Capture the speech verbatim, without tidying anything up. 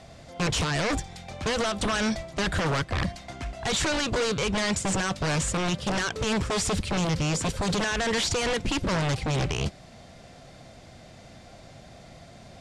Your child, your loved one, your co-worker. I truly believe ignorance is not bliss, and we cannot be inclusive communities if we do not understand the people in the community.